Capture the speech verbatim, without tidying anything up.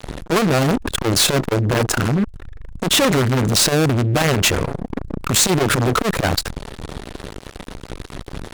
One night, between supper and bedtime, the children heard the sound of a banjo proceeding from the cookhouse.